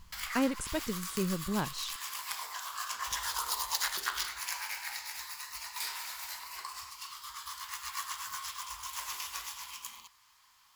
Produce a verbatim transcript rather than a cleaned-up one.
I had expected to see her blush.